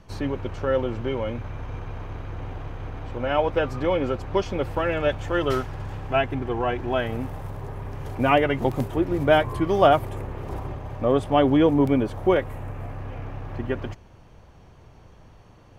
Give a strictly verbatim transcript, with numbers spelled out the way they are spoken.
See what the trailer's doing. So now what that's doing is it's pushing the front end of that trailer back into the right lane. Now I got to go completely back to the left. Notice my wheel movement is quick to get the